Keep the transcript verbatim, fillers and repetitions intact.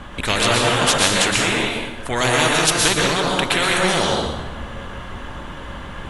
because I must answer to you, for I have this big lump to carry home.